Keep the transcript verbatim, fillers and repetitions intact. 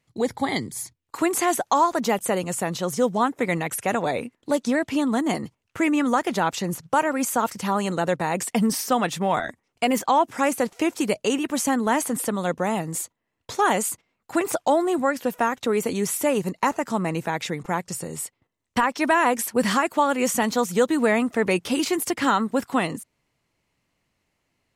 with Quince. Quince has all the jet-setting essentials you'll want for your next getaway, like European linen, premium luggage options, buttery soft Italian leather bags, and so much more. And is all priced at fifty to eighty percent less than similar brands. Plus, Quince only works with factories that use safe and ethical manufacturing practices. Pack your bags with high-quality essentials you'll be wearing for vacations to come with Quince.